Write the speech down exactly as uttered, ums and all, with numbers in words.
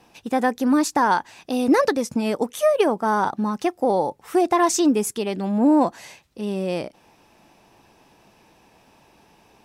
いただきました。えー、なんとですね、お給料が、まあ結構増えたらしいんですけれども、えー、